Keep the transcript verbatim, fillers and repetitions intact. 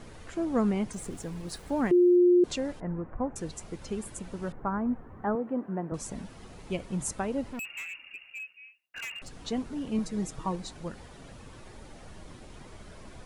True romanticism was foreign to nature and repulsive to the tastes of the refined, elegant Mendelssohn, yet in spite of her, gently into his polished work.